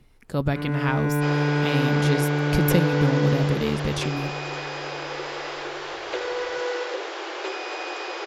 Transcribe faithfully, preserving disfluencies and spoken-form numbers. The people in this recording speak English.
Go back in the house and just continue doing whatever it is that you need.